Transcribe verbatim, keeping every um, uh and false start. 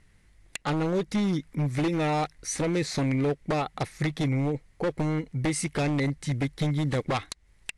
Anangoti mvlenga srame son lokpa Afriki nuo kokun besi kan nenti bekingi dakpa.